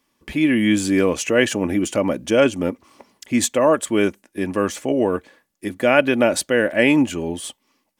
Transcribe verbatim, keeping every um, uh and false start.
Peter uses the illustration when he was talking about judgment. He starts with, in verse four, if God did not spare angels